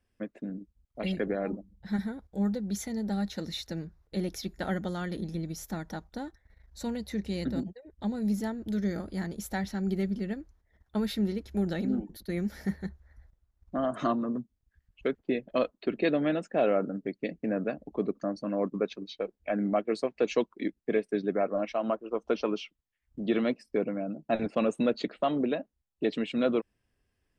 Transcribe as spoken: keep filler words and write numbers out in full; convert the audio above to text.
Metin E, başka bir o- yerde. Hı hı. Orada bir sene daha çalıştım elektrikli arabalarla ilgili bir startupta. Sonra Türkiye'ye Hı hı. döndüm ama vizem duruyor. Yani istersem gidebilirim. Ama şimdilik buradayım, Hı. mutluyum. Ha, anladım. Çok iyi. A, Türkiye'ye dönmeye nasıl karar verdin peki yine de okuduktan sonra orada da çalışıyor. Yani Microsoft da çok prestijli bir yer. Ben şu an Microsoft'ta çalış girmek istiyorum yani. Hani sonrasında çıksam bile geçmişimde